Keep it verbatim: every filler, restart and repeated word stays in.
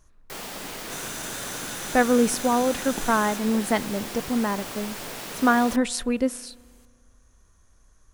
Beverly swallowed her pride and resentment diplomatically, smiled her sweetest